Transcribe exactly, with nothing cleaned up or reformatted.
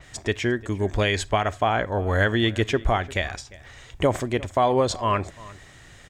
Stitcher, Google Play, Spotify, or wherever you get your podcasts. Don't forget to follow us on